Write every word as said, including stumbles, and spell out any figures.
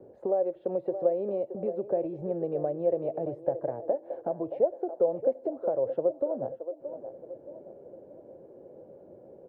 славившемуся своими безукоризненными манерами аристократа, обучаться тонкостям хорошего тона.